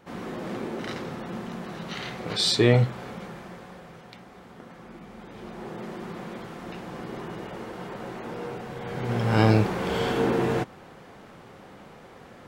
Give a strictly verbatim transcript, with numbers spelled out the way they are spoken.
Let's see. And